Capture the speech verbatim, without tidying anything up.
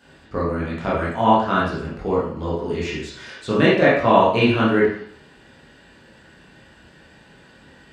programming covering all kinds of important local issues. So make that call, eight hundred